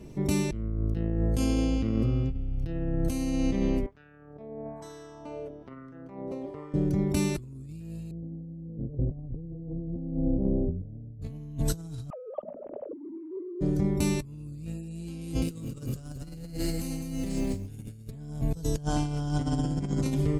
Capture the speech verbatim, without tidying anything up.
कोई बता दे मेरा पता,